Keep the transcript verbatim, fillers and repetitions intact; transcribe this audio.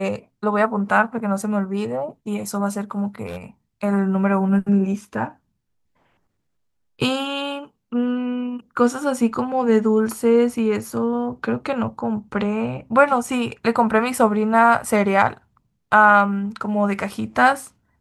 eh, lo voy a apuntar para que no se me olvide y eso va a ser como que el número uno en mi lista. Y mm, cosas así como de dulces y eso, creo que no compré. Bueno, sí, le compré a mi sobrina cereal, am, como de cajitas.